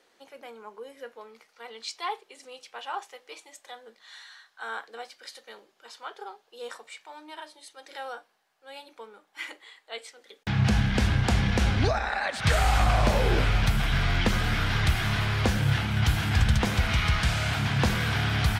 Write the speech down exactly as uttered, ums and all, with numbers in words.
Никогда не могу их запомнить, как правильно читать. Извините, пожалуйста, песни Stranded. А, давайте приступим к просмотру. Я их вообще, по-моему, ни разу не смотрела, но я не помню. Давайте смотреть. Let's go!